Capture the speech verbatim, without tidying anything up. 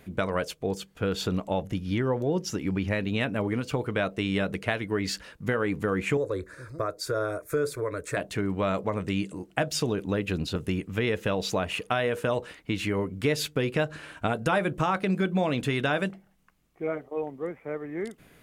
Ballarat Sports Person of the Year awards that you'll be handing out. Now, we're going to talk about the uh, the categories very, very shortly. Mm-hmm. But uh, first, I want to chat to uh, one of the absolute legends of the V F L slash A F L. He's your guest speaker, uh, David Parkin. Good morning to you, David. G'day, Paul and Bruce. How are you?